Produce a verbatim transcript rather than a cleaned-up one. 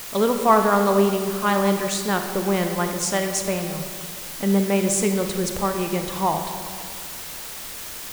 A little farther on the leading, Highlander snuffed the wind like a setting spaniel, and then made a signal to his party again to halt.